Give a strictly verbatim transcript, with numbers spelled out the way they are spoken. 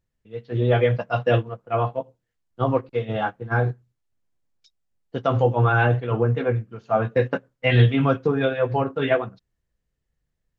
Y de hecho yo ya había empezado a hacer algunos trabajos, ¿no? Porque al final esto está un poco más que lo cuente, pero incluso a veces en el mismo estudio de Oporto ya cuando